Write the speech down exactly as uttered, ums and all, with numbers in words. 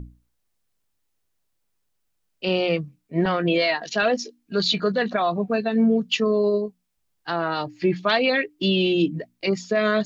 Eh, no, ni idea. ¿Sabes? Los chicos del trabajo juegan mucho a Free Fire y esa